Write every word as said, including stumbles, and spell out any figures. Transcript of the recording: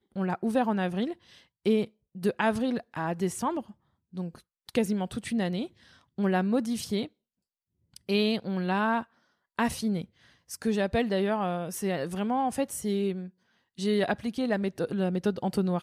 On l'a ouvert en avril et de avril à décembre, donc quasiment toute une année, on l'a modifié et on l'a affiné. Ce que j'appelle d'ailleurs, euh, c'est vraiment, en fait, c'est, j'ai appliqué la méthode, la méthode entonnoir.